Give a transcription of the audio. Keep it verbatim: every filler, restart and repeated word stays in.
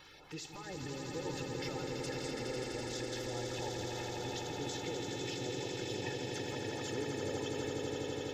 Despite being built in the tried and tested World one sixty-five hull, this double skill additional rockets inherited from its wing